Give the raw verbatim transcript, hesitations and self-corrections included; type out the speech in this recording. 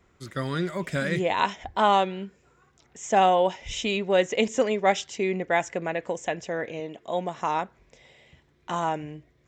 is going. Okay. Yeah. Um, so she was instantly rushed to Nebraska Medical Center in Omaha. Um,